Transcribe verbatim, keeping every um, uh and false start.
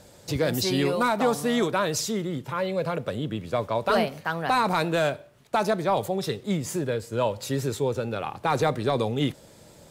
几个 M C U， 那六四一五当然细粒，它因为它的本益比比较高，对，当然大盘的大家比较有风险意识的时候，其实说真的啦，大家比较容易